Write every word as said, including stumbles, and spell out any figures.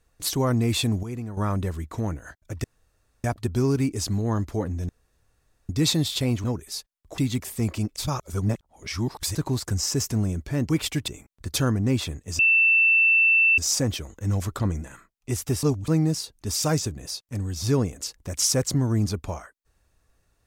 To our nation waiting around every corner, adaptability is more important than conditions change. Notice strategic thinking, obstacles consistently impede. Quick strategic determination is essential in overcoming them. It's this willingness, decisiveness, and resilience that sets Marines apart.